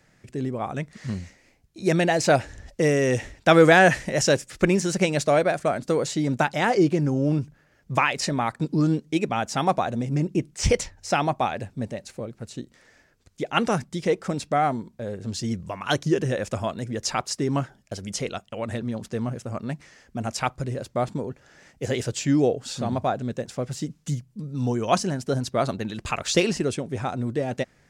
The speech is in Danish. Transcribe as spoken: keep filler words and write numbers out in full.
Det er liberalt, ikke? Mm. Jamen altså, øh, der vil jo være, altså på den ene side, så kan Inger Støjberg-fløjen stå og sige, at der er ikke nogen vej til magten, uden ikke bare et samarbejde med, men et tæt samarbejde med Dansk Folkeparti. De andre, de kan ikke kun spørge om, øh, som siger, hvor meget giver det her efterhånden, ikke? Vi har tabt stemmer, altså vi taler over en halv million stemmer efterhånden, ikke? Man har tabt på det her spørgsmål, altså efter tyve års samarbejde med Dansk Folkeparti. De må jo også et eller andet sted, han spørger sig om den lidt paradoksale situation, vi har nu, det er, at